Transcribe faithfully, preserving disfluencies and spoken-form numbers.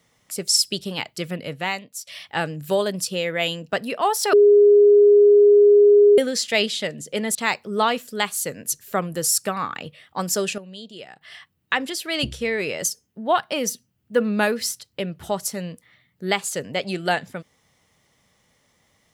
speaking at different events, um, volunteering, but you also illustrations in a tag life lessons from the sky on social media. I'm just really curious, what is the most important lesson that you learned from